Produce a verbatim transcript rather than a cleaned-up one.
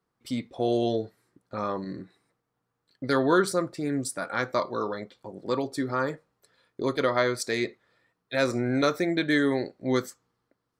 P poll, um, there were some teams that I thought were ranked a little too high. You look at Ohio State, it has nothing to do with